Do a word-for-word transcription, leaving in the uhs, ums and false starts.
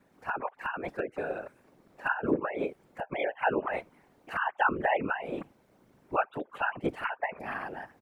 ถาบอกถาไม่เคยเจอถารู้ไหมไม่ถารู้ไหมถาจำได้ไหมว่าทุกครั้งที่ถาแต่งงานนะ